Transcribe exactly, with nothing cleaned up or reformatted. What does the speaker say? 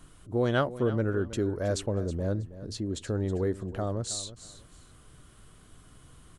Going out for a minute or two, asked one of the men, as he was turning away from Thomas.